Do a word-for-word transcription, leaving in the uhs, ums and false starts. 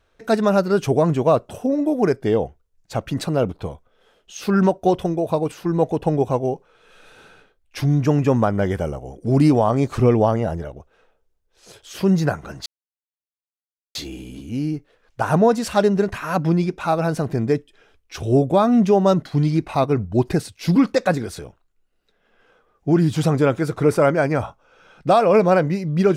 까지만 하더라도 조광조가 통곡을 했대요. 잡힌 첫날부터. 술 먹고 통곡하고 술 먹고 통곡하고 중종 좀 만나게 해달라고. 우리 왕이 그럴 왕이 아니라고. 순진한 건지. 나머지 사림들은 다 분위기 파악을 한 상태인데 조광조만 분위기 파악을 못했어. 죽을 때까지 그랬어요. 우리 주상전하께서 그럴 사람이 아니야. 날 얼마나 미, 밀어주